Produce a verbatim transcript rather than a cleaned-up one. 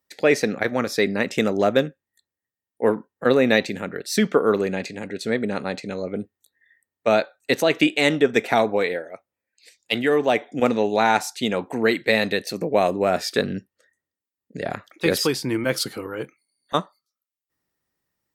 place in, I want to say nineteen eleven or early nineteen hundreds, super early nineteen hundreds, so maybe not nineteen eleven, but it's like the end of the cowboy era. And you're like one of the last, you know, great bandits of the Wild West. And yeah. It takes just, place in New Mexico, right? Huh?